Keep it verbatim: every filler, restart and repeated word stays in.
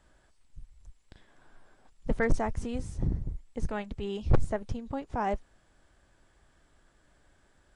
The first axis is going to be seventeen point five.